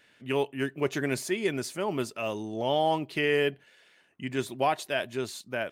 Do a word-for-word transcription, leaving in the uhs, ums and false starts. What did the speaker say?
you'll you're what you're going to see in this film is a long kid. You just watch that just that